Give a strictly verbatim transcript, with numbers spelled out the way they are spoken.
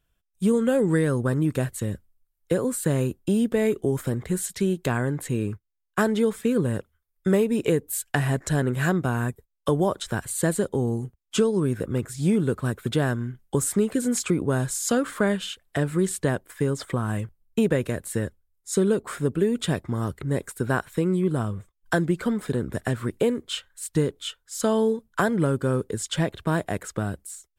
You'll know real when you get it. It'll say eBay Authenticity Guarantee. And you'll feel it. Maybe it's a head-turning handbag, a watch that says it all, jewelry that makes you look like the gem, or sneakers and streetwear so fresh every step feels fly. eBay gets it. So look for the blue check mark next to that thing you love and be confident that every inch, stitch, sole, and logo is checked by experts.